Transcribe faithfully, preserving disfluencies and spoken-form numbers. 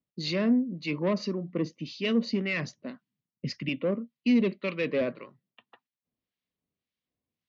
Jean llegó a ser un prestigiado cineasta, escritor y director de teatro.